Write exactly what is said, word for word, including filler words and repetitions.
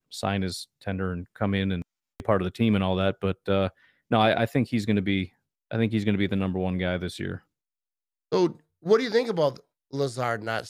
sign his tender and come in and be part of the team and all that. But uh, no, I, I think he's going to be. I think he's going to be the number one guy this year. So, what do you think about Lazard not